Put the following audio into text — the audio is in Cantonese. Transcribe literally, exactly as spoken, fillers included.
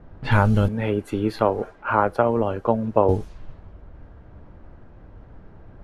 產卵期指數下週內公佈